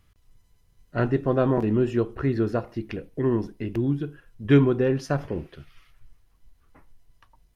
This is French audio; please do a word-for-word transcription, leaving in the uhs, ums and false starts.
Indépendamment des mesures prises aux articles onze et douze, deux modèles s'affrontent.